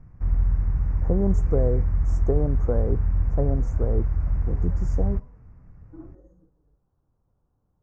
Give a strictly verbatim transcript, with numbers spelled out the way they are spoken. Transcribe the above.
Pay and spray, stay and pray, play and sway. What did you say?